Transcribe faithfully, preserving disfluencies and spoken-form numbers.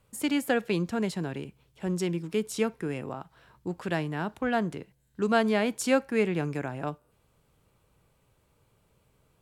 시티서프 인터내셔널이 현재 미국의 지역교회와 우크라이나, 폴란드, 루마니아의 지역교회를 연결하여